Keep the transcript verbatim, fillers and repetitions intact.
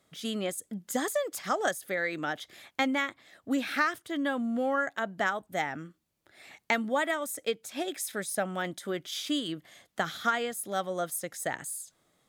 genius doesn't tell us very much, and that we have to know more about them and what else it takes for someone to achieve the highest level of success.